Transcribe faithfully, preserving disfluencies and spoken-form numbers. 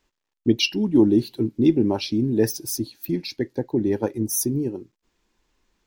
Mit Studiolicht und Nebelmaschinen lässt es sich viel spektakulärer inszenieren.